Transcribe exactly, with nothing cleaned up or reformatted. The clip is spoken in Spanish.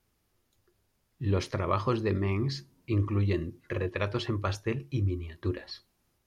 Los trabajos de Mengs incluyen retratos en pastel y miniaturas.